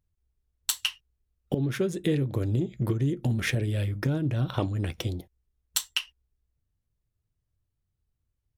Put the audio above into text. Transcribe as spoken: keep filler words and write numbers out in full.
Omushozi Elgon guri omu sharo ya Uganda hamwe na Kenya.